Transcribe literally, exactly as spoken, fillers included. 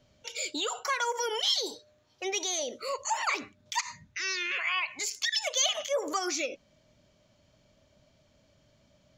You cut over me in the game. Oh my god! Just give me the GameCube version.